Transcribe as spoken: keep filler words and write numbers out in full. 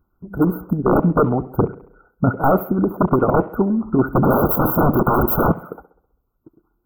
trifft die werdende Mutter nach ausführlicher Beratung durch den leiblichen Bedeutungsschöpfer.